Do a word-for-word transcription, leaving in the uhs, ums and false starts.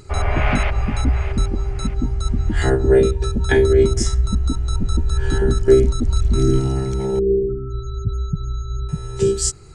Heart rate, irate, heart rate, normal, deep